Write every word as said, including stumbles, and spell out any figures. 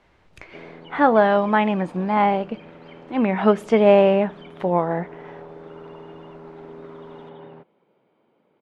Hello, my name is Meg. I'm your host today for